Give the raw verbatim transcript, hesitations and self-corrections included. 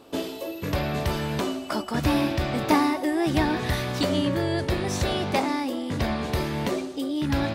ここで歌うよ、気分次第の命